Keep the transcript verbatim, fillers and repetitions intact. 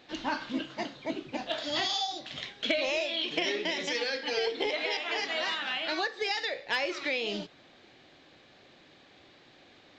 Cake. Cake. You didn't say that good. Yeah, I say that, right? And what's the other? Ice cream.